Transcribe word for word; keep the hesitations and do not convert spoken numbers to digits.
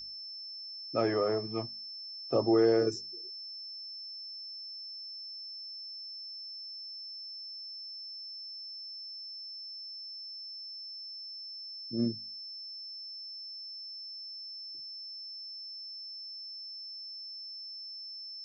ايوه ايوه بالظبط. طب و مم.